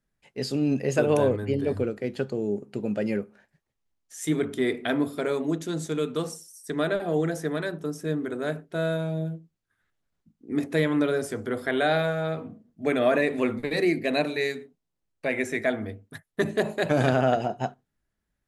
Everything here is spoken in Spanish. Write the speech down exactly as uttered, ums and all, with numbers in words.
Es un, es algo bien loco Totalmente. lo que ha hecho tu, tu compañero. Sí, porque ha mejorado mucho en solo dos semanas o una semana, entonces en verdad está, me está llamando la atención, pero ojalá, bueno, ahora es volver y ganarle para que se calme.